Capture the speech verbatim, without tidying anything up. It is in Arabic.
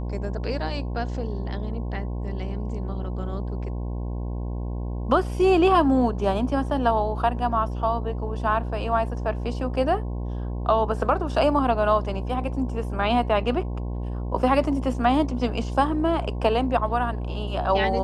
كده. طب ايه رأيك بقى في الأغاني بتاعت الأيام دي، المهرجانات وكده؟ بُصّي ليها mood، يعني أنتِ مثلًا لو خارجة مع أصحابِك ومش عارفة إيه وعايزة تفرفشي وكده، آه، بس برضه مش أي مهرجانات، يعني في حاجات أنتِ تسمعيها تعجبِك، وفي حاجات أنتِ تسمعيها أنتِ ما بتبقيش فاهمة الكلام بي عبارة عن إيه يعني أو